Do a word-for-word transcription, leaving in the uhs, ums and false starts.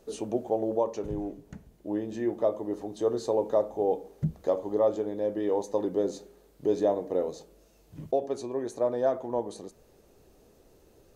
su bukvalno ubačeni u, u Inđiju kako bi funkcionisalo, kako, kako građani ne bi ostali bez, bez javnog prevoza. Opet sa druge strane jako mnogo sredstava.